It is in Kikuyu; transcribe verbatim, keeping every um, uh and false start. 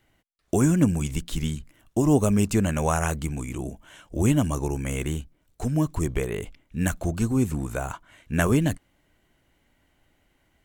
Ũyũ nĩ mũithikiri ũrũgamĩtio na nĩ wa rangi mũirũ, wĩna magũrũ merĩ, kũmwe kwĩ mbere na kũngĩ gwĩ thutha, na wĩna